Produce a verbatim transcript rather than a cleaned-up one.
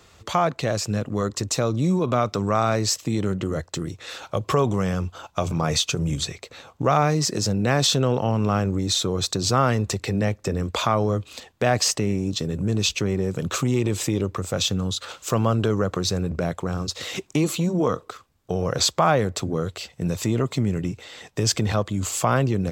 podcast network to tell you about the Rise Theater Directory, a program of Maestro Music. Rise is a national online resource designed to connect and empower backstage and administrative and creative theater professionals from underrepresented backgrounds. If you work or aspire to work in the theater community, this can help you find your next